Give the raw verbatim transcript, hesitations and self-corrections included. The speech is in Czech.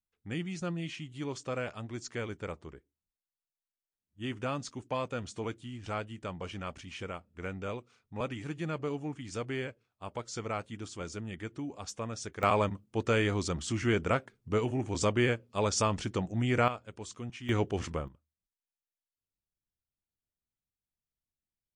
Nejvýznamnější dílo staré anglické literatury. Jej v Dánsku v pátém století řádí tam bažiná příšera, Grendel, mladý hrdina Beowulf jí zabije a pak se vrátí do své země Getů a stane se králem, poté jeho zem sužuje drak, Beowulf ho zabije, ale sám přitom umírá, epos skončí jeho pohřbem.